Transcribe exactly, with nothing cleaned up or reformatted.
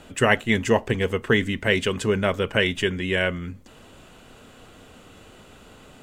dragging and dropping of a preview page onto another page in the um